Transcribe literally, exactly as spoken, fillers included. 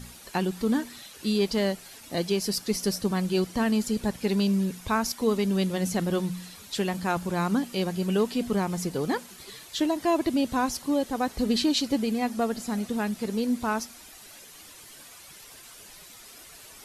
අලුත් වුණා. ඊයට ජේසුස් ක්‍රිස්තුස් තුමන්ගේ උත්ථානය සිහිපත් කරමින් පාස්කුව වෙනුවෙන් වන සැමරුම් ශ්‍රී ලංකාව පුරාම ඒ වගේම ලෝකයේ පුරාම සිදු වුණා. ශ්‍රී ලංකාවට මේ පාස්කුව තවත් විශේෂිත දිනයක් බවට සනිටුහන් කරමින් පාස්